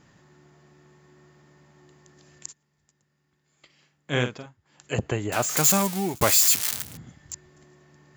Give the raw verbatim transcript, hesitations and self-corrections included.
это это я сказал глупость